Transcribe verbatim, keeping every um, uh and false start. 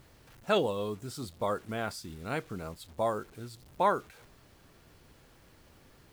Hello, this is Bart Massey, and I pronounce Bart as Bart.